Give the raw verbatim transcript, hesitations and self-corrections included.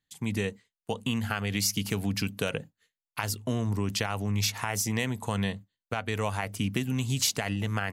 میده با این همه ریسکی که وجود داره. از عمر و جوونیش هزینه میکنه و به راحتی بدون هیچ دلیل